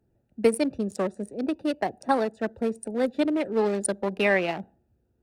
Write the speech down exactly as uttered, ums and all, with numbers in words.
Byzantine sources indicate that Telex replaced the legitimate rulers of Bulgaria.